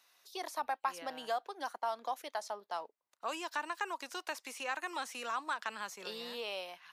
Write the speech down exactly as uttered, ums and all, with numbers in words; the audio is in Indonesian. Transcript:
sampai pas iya. meninggal pun nggak ketahuan COVID, asal lu tahu. Oh iya, karena kan waktu itu tes P C R kan masih lama kan hasilnya. Iya.